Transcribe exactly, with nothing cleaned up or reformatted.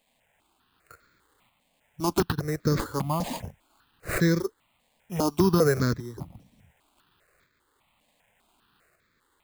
No te permitas jamás ser la duda de nadie.